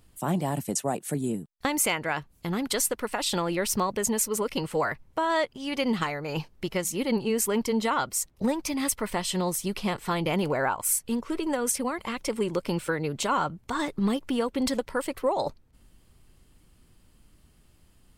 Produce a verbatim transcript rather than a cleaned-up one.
Find out if it's right for you. I'm Sandra, and I'm just the professional your small business was looking for. But you didn't hire me because you didn't use LinkedIn Jobs. LinkedIn has professionals you can't find anywhere else, including those who aren't actively looking for a new job, but might be open to the perfect role.